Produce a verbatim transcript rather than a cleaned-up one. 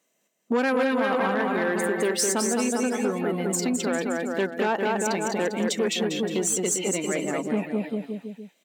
What I really want to honor here is that there's somebody for whom an instinct or their gut instinct, their intuition is, is hitting right now.